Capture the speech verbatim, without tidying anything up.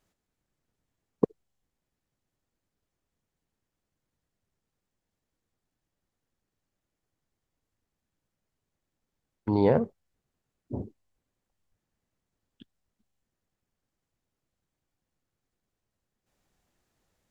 Niye?